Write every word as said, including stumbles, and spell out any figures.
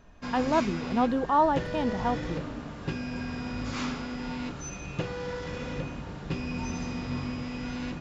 I love you, and I'll do all I can to help you.